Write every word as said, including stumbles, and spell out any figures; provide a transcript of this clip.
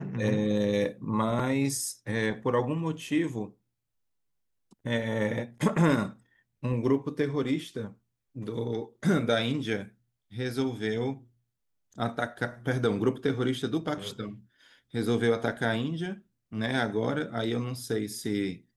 É, mas é, por algum motivo é, um grupo terrorista do, da Índia resolveu atacar, perdão, um grupo terrorista do Paquistão resolveu atacar a Índia, né? Agora, aí eu não sei se